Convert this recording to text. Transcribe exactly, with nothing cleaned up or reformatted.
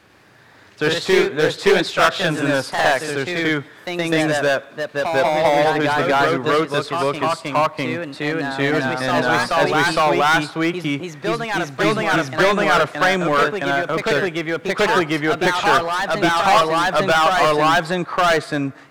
There's two, there's two instructions in this text. There's two things that, that, that Paul, who's the guy who wrote this book, is talking to. And, to, and, uh, and, and as we saw last week, he, he's building out a framework. And I'll quickly give you a picture about our lives in Christ. And